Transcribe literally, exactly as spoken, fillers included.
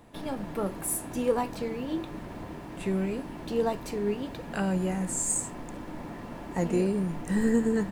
Speaking of books, do you like to read? Jewelry? Do you like to read? Oh, yes. I do.